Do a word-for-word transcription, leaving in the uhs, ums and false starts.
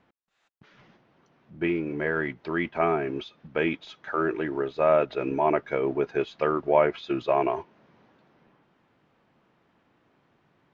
Being married three times, Bates currently resides in Monaco with his third wife, Susanna.